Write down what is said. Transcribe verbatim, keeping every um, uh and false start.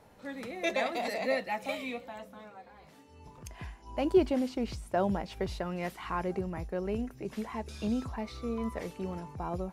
Pretty good. That was good. I told you you're a fast learner like I am. Thank you, Gemistry, so much for showing us how to do microlinks. If you have any questions or if you want to follow